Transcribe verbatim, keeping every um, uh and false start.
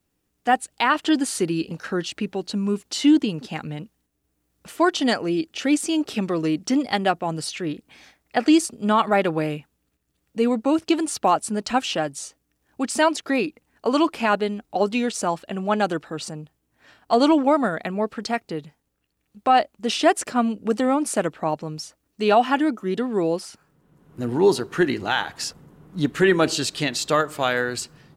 That's after the city encouraged people to move to the encampment. Fortunately, Tracy and Kimberly didn't end up on the street, at least not right away. They were both given spots in the Tough Sheds, which sounds great. A little cabin, all to yourself and one other person. A little warmer and more protected. But the sheds come with their own set of problems. They all had to agree to rules. The rules are pretty lax. You pretty much just can't start fires.